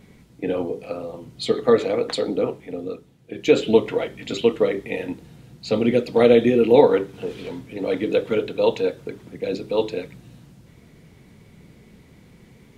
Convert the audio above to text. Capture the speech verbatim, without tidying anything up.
You know, um, certain cars have it and certain don't. You know, the, it just looked right. It just looked right, and somebody got the bright idea to lower it. You know, I give that credit to Beltec, the, the guys at Beltec.